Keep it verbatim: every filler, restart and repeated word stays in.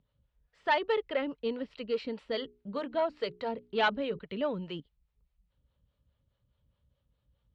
Cyber crime investigation cell Gurgaon sector యాభై ఒకటిలో ఉంది.